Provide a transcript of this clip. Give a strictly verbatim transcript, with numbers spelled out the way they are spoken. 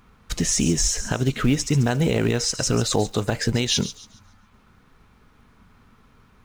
of disease have decreased in many areas as a result of vaccination.